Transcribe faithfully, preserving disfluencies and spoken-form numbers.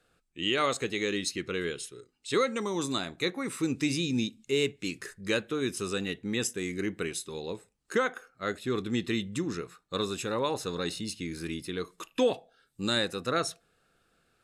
Я вас категорически приветствую. Сегодня мы узнаем, какой фэнтезийный эпик готовится занять место «Игры престолов», как актер Дмитрий Дюжев разочаровался в российских зрителях, кто на этот раз